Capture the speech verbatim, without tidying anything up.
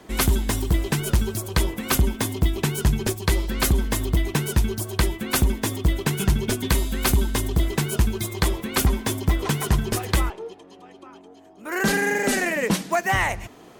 Brrr, what that?